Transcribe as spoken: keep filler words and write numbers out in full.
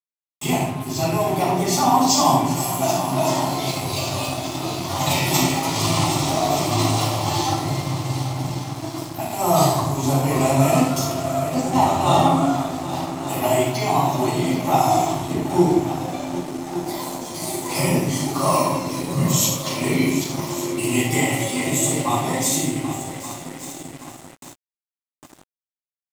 Yeah, because I know we got this hard song. Oh, vous avez la lettre de papa. Elle a été envoyée par l'époux. Quel corps musclé. Il était inquiet, c'est pas possible.